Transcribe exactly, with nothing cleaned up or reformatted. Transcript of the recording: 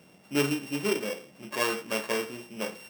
No, he, he said that he quali- my qualities match